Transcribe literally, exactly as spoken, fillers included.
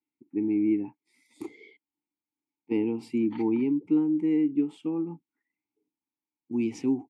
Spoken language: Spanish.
de mi vida. Pero si voy en plan de yo solo, hubiese buscado